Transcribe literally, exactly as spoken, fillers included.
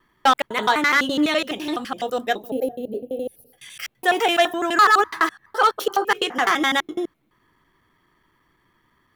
ก่อนหน้านี้เนี่ยก็แค่ทำตัวกับผู้จะให้ไปรู้เราเขาคิดว่าผิดแบบนั้น